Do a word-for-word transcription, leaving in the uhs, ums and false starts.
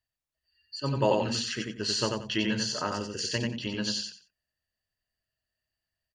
Some botanists treat the subgenus as a distinct genus.